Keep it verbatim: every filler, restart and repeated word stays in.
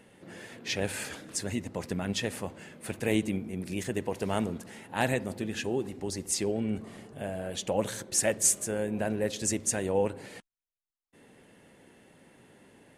Chef, zwei Departementschefs vertreten im, im gleichen Departement. Und er hat natürlich schon die Position äh, stark besetzt äh, in den letzten siebzehn Jahren.